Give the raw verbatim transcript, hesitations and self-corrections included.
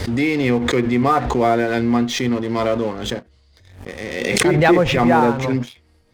Dini o che Di Marco al, al mancino di Maradona, cioè e, e quindi stiamo raggiungendo